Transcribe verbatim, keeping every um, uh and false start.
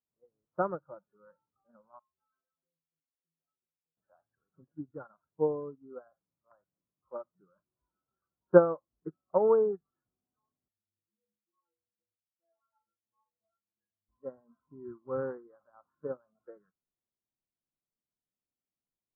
a summer club tour in a long actually, since we've done a full U S like club tour. So it's always than to worry about filling a bigger.